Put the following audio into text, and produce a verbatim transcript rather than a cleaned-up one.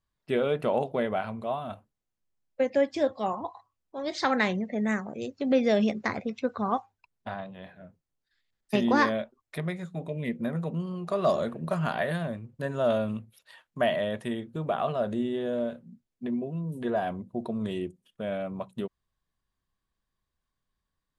chứ ở chỗ quê bà không có à? Quê tôi chưa có, không biết sau này như thế nào ấy, chứ bây giờ hiện tại thì chưa có. À vậy hả? Hay Thì quá. ờ, cái mấy cái khu công nghiệp này nó cũng có lợi cũng có hại á, nên là mẹ thì cứ bảo là đi ờ, đi muốn đi làm khu công nghiệp, ờ, mặc dù